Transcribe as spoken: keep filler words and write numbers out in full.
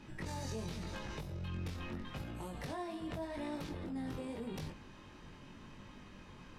赤いバラを投げる